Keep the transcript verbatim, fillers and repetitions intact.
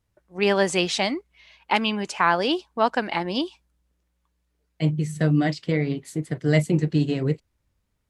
realization. Emmy Mutali. Welcome, Emmy. Thank you so much, Carrie. It's, it's a blessing to be here with you.